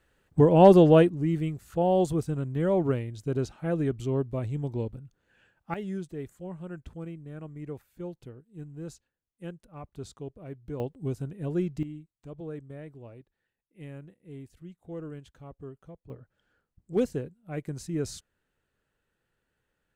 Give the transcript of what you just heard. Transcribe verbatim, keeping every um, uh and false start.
where all the light leaving falls within a narrow range that is highly absorbed by hemoglobin. I used a four hundred twenty nanometer filter in this Ent optoscope I built with an L E D double A mag light and a three-quarter inch copper coupler. With it, I can see a